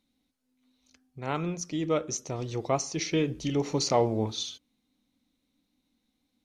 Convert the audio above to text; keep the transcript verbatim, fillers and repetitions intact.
Namensgeber ist der jurassische "Dilophosaurus".